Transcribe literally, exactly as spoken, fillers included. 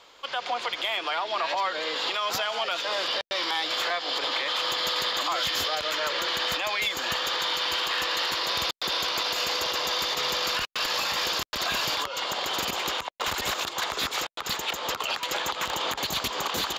At that point for the game, like I want a hard, you know what I'm saying? I want to. Hey man, you travel, but okay. I'm gonna let you slide on that one. Now we're even.